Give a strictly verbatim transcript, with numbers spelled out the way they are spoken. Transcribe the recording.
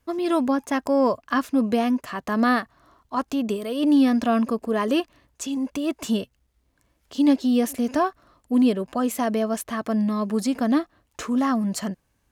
म मेरो बच्चाको आफ्नो ब्याङ्क खातामा अति धेरै नियन्त्रणको कुराले चिन्तित थिएँ, किनकि यसले त उनीहरू पैसा व्यवस्थापन नबुझिकन ठुला हुन्छन्।